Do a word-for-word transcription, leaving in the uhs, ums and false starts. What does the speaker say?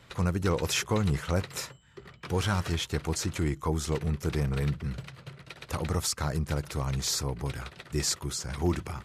To neviděl od školních let, pořád ještě pociťuji kouzlo Unter den Linden. Ta obrovská intelektuální svoboda, diskuse, hudba,